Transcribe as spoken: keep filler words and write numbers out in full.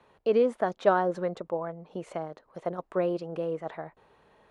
"It is that Giles Winterbourne," he said, with an upbraiding gaze at her.